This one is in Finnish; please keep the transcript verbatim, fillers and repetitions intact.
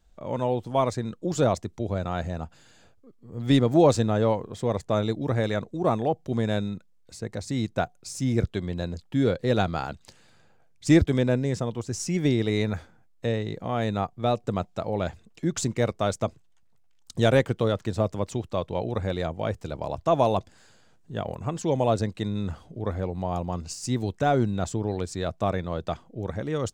on ollut varsin useasti puheenaiheena viime vuosina jo suorastaan, eli urheilijan uran loppuminen sekä siitä siirtyminen työelämään. Siirtyminen niin sanotusti siviiliin ei aina välttämättä ole yksinkertaista, ja rekrytoijatkin saattavat suhtautua urheilijaan vaihtelevalla tavalla. Ja onhan suomalaisenkin urheilumaailman sivu täynnä surullisia tarinoita urheilijoista,